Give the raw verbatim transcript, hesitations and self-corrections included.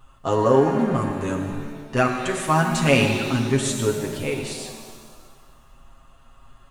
Alone among them, Doctor Fontaine understood the case.